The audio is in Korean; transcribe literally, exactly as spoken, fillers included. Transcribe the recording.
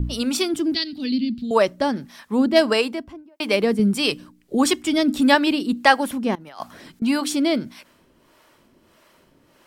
임신 중단 권리를 보호했던 로데 웨이드 판결이 내려진 지 오십 주년 기념일이 있다고 소개하며 뉴욕시는